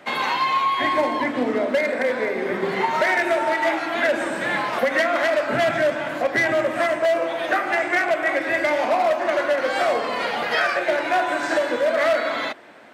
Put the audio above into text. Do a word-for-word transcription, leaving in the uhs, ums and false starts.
We go, we go, y'all. Ladies, hey, ladies, ladies, up when y'all, listen, when y'all had the pleasure of being on the front row, y'all can't grab a nigga dick on a hole, you gotta grab a toe. Y'all think I nothing shit over there.